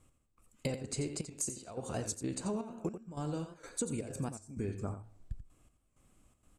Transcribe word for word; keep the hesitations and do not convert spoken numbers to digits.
Er betätigt sich auch als Bildhauer und Maler sowie als Maskenbildner.